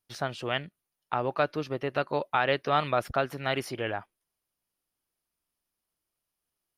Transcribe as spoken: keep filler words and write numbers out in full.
esan zuen, abokatuz betetako aretoan bazkaltzen ari zirela.